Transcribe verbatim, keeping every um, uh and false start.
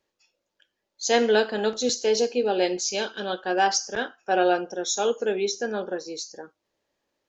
Sembla que no existeix equivalència en el cadastre per a l'entresòl previst en el registre.